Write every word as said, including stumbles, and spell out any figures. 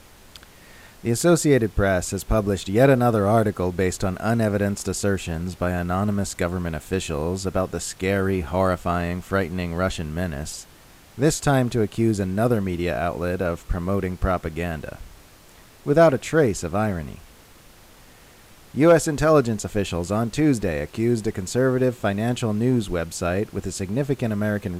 The Associated Press has published yet another article based on unevidenced assertions by anonymous government officials about the scary, horrifying, frightening Russian menace, this time to accuse another media outlet of promoting propaganda, without a trace of irony. U S intelligence officials on Tuesday accused a conservative financial news website with a significant American